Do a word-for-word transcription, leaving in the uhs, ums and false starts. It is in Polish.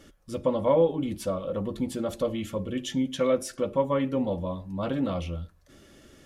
Zapanowała ulica, robotnicy naftowi i fabryczni, czeleć sklepowa i domowa, marynarze.